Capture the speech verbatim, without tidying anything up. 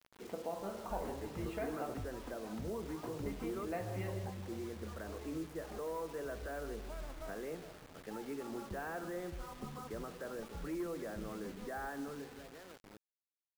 The bottle top is fifty stress. Estaba muy rico, muy tiro, así que lleguen temprano. Inicia dos de la tarde, ¿sale? Para que no lleguen muy tarde, porque ya más tarde es frío, ya no les, ya no les...